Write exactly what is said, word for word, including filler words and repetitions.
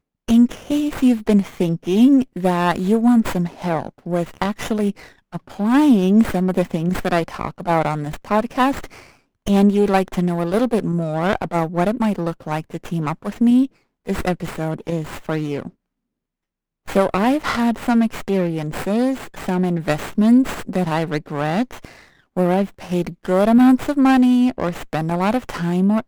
In case you've been thinking that you want some help with actually applying some of the things that I talk about on this podcast, and you'd like to know a little bit more about what it might look like to team up with me, this episode is for you. So I've had some experiences, some investments that I regret, where I've paid good amounts of money or spent a lot of time or